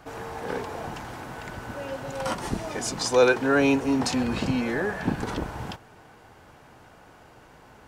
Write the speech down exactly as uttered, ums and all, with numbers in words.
Okay. Okay, so just let it drain into here.